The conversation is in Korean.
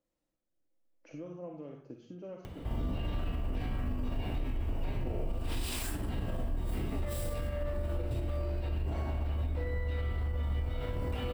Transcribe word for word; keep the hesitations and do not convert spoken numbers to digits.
주변 사람들한테 친절할 수도 있고. 뭐.